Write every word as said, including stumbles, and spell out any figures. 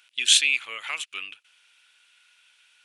You see, her husband...